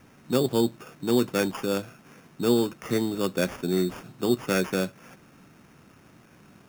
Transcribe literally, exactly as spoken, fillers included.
No hope, no adventure, no kings or destinies, no treasure.